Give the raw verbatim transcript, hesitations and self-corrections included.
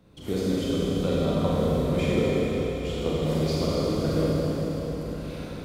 Jestem tutaj na posiłek, przygotował smakowy.